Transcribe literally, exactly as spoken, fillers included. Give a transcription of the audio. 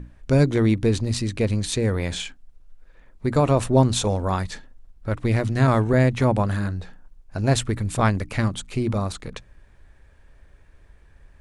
Burglary business is getting serious. We got off once all right, but we have now a rare job on hand, unless we can find the Count's key basket.